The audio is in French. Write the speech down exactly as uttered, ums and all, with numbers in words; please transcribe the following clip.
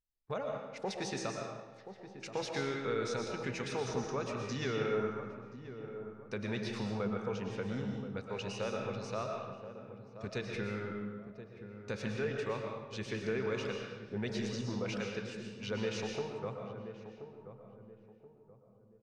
Voilà, je pense que c'est ça. Je pense que euh, c'est un truc que tu ressens au fond de toi, tu te dis, euh, t'as des mecs qui font, bon, bah, maintenant j'ai une famille, maintenant j'ai ça, maintenant j'ai ça. Peut-être que t'as fait le deuil, tu vois. J'ai fait le deuil, ouais, je serais... le mec il se dit, bon, bah, je serais peut-être jamais champion, tu vois.